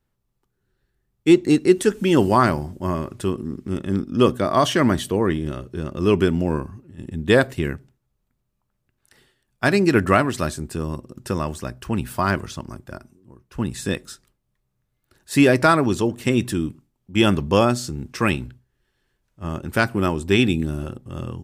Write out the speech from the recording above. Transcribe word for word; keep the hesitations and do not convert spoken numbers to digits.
It, it it took me a while uh, to and look. I'll share my story uh, a little bit more in depth here. I didn't get a driver's license until until I was like twenty-five or something like that, or twenty-six. See, I thought it was okay to be on the bus and train. Uh, in fact, when I was dating uh, uh,